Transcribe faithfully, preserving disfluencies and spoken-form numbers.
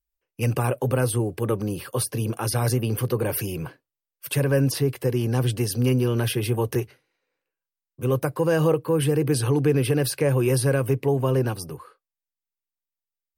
Jen pár obrazů podobných ostrým a zářivým fotografiím. V červenci, který navždy změnil naše životy, bylo takové horko, že ryby z hlubin Ženevského jezera vyplouvaly na vzduch.